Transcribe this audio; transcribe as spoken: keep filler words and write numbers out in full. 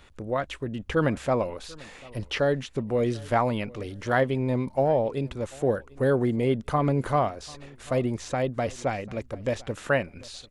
The watch were determined fellows, and charged the boys valiantly, driving them all into the fort, where we made common cause, fighting side by side like the best of friends.